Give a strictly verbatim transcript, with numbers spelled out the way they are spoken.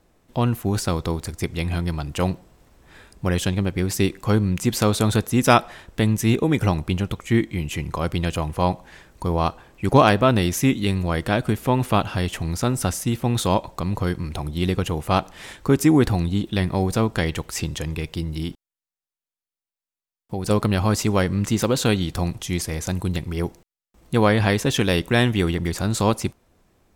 安撫受到直接影響嘅民眾。莫里遜今日表示，佢唔接受上述指責，並指 Omicron 變種毒株完全改變咗狀況。佢話：如果艾巴尼斯認為解決方法係重新實施封鎖，咁佢唔同意呢個做法，佢只會同意令澳洲繼續前進嘅建議。澳洲今日開始為五至十一歲兒童注射新冠疫苗。一位喺西雪梨 Granville 疫苗診所接